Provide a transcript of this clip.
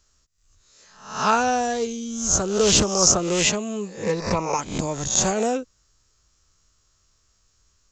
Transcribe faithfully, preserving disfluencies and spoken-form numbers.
Hi, சந்தோஷமா சந்தோஷம். Welcome back to our channel.